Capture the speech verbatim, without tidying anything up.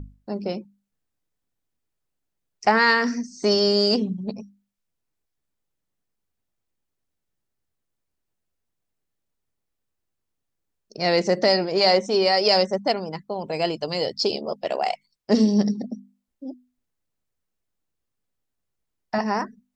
Okay. Ah, sí. Y a veces term- y a veces, y a y a veces terminas con un regalito medio chimbo, pero bueno. Ajá.